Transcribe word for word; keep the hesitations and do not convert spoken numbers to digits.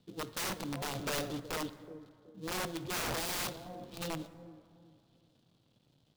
we're talking about that because when we get back in